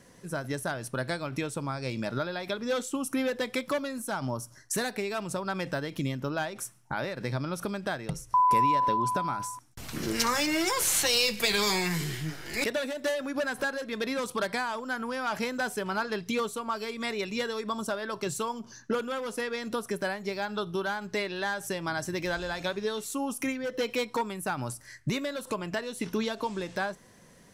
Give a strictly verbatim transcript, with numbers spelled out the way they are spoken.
Ya sabes, por acá con el tío Soma Gamer. Dale like al video, suscríbete que comenzamos. ¿Será que llegamos a una meta de quinientos likes? A ver, déjame en los comentarios ¿qué día te gusta más? Ay, no sé, pero... ¿Qué tal, gente? Muy buenas tardes, bienvenidos por acá a una nueva agenda semanal del tío Soma Gamer. Y el día de hoy vamos a ver lo que son los nuevos eventos que estarán llegando durante la semana. Así que dale like al video, suscríbete que comenzamos. Dime en los comentarios si tú ya completaste